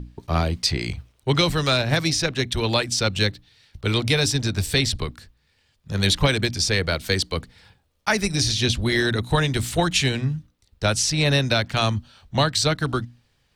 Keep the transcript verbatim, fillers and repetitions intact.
I T. We'll go from a heavy subject to a light subject, but it'll get us into the Facebook. And there's quite a bit to say about Facebook. I think this is just weird. According to Fortune dot C N N dot com, Mark Zuckerberg